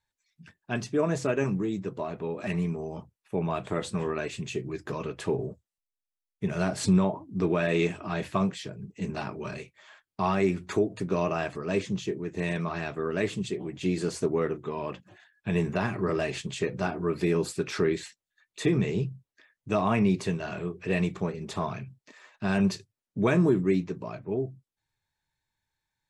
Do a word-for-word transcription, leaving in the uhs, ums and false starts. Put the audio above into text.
And to be honest, I don't read the Bible anymore for my personal relationship with God at all. You know, that's not the way I function in that way. I talk to God, I have a relationship with him, I have a relationship with Jesus, the Word of God. And in that relationship, that reveals the truth to me that I need to know at any point in time. And when we read the Bible,